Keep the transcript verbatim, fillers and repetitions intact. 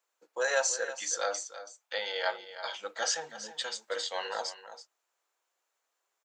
puede hacer quizás eh, a lo que hacen muchas personas